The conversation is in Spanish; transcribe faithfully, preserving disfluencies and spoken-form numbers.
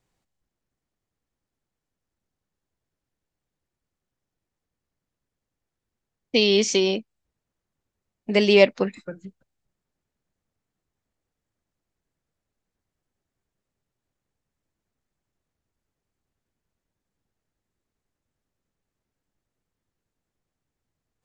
Sí, sí, del Liverpool.